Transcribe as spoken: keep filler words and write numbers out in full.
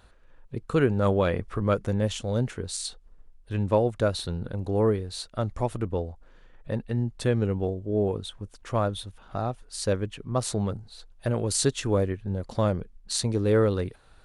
It could in no way promote the national interests. It involved us in inglorious, unprofitable, and interminable wars with tribes of half-savage Mussulmans, and it was situated in a climate singularly